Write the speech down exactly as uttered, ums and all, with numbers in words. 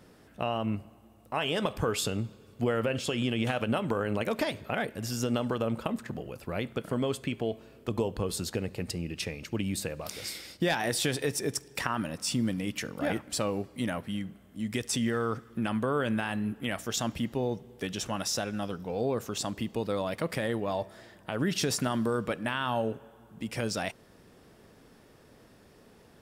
Um, I am a person where eventually, you know, you have a number and like, okay, all right, this is a number that I'm comfortable with, right? But for most people, the goalpost is going to continue to change. What do you say about this? Yeah, it's just, it's, it's common. It's human nature, right? Yeah. So, you know, you, you get to your number and then, you know, for some people, they just want to set another goal, or for some people, they're like, okay, well, I reached this number, but now because I